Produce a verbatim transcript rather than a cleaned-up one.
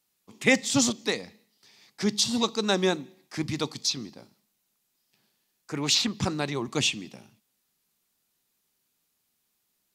대추수 때 그 추수가 끝나면 그 비도 그칩니다. 그리고 심판날이 올 것입니다.